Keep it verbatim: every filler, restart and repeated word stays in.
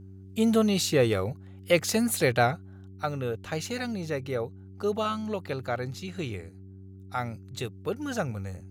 इन्ड'नेशियायाव एक्सेन्स रेटआ आंनो थायसे रांनि जायगायाव गोबां ल'केल कारेन्सि होयो, आं जोबोद मोजां मोनो।